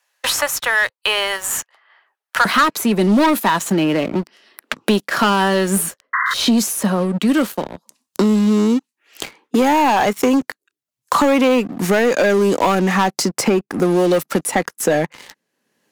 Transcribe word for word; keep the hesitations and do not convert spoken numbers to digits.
Your sister is perhaps even more fascinating because she's so dutiful. Mm-hmm. Yeah, I think Korede very early on had to take the role of protector.